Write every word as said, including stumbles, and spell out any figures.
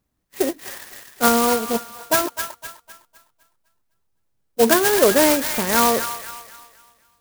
嗯，我刚我刚刚有在想要